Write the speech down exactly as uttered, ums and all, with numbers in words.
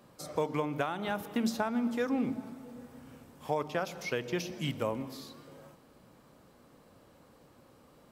spoglądania w tym samym kierunku, chociaż przecież idąc